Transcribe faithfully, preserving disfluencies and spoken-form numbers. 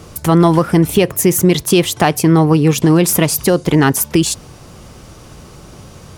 Новых инфекций и смертей в штате Новый Южный Уэльс растет тринадцать тысяч